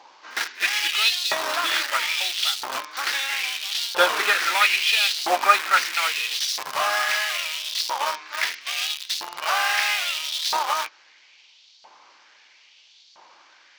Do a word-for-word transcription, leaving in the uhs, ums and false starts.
Don't forget to like and share more great pressing ideas.